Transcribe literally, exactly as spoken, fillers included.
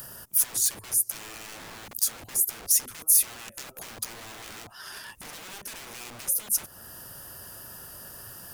fosse questa, insomma, questa situazione alquanto il parlamentare aveva abbastanza